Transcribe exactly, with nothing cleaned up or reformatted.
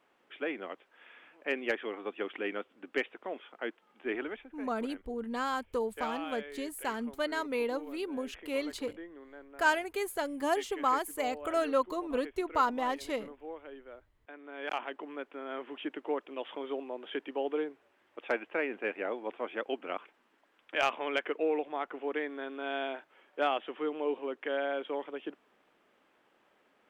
Leenaert. En jij zorgde dat Joost Leenaert de beste kans uit de hele wedstrijd kreeg. મણિપુરના તોફાન વચ્ચે સાંત્વના મેળવવી મુશ્કેલ છે કારણ કે સંઘર્ષમાં સેંકડો લોકો મૃત્યુ પામ્યા છે. En uh, ja, hij komt net een voetje tekort en dat is gewoon zonde, dan zit die bal erin. Wat zei de trainer tegen jou? Wat was jouw opdracht? Ja, gewoon lekker oorlog maken voorin en uh, ja, zoveel mogelijk uh, zorgen dat je